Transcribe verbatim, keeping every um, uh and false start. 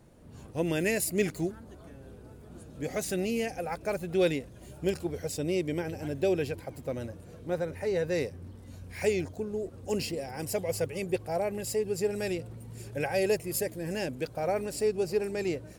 هم ناس ملكوا بحسن نية العقارات الدولية، ملكوا بحسن نية بمعنى أن الدولة جت حطتها منها. مثلا الحي هذايا حي الكل أنشئ عام سبعة وسبعين بقرار من السيد وزير المالية، العائلات اللي ساكنة هنا بقرار من السيد وزير المالية،